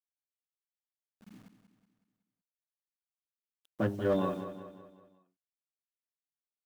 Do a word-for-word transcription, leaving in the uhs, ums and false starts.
Spagnolo.